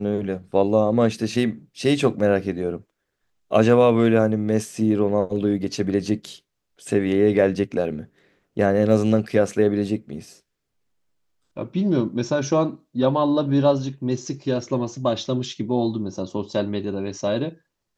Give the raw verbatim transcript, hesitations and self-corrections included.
öyle. Vallahi ama işte şey şeyi çok merak ediyorum. Acaba böyle hani Messi, Ronaldo'yu geçebilecek seviyeye gelecekler mi? Yani en azından kıyaslayabilecek miyiz? Ya bilmiyorum. Mesela şu an Yamal'la birazcık Messi kıyaslaması başlamış gibi oldu mesela sosyal medyada vesaire.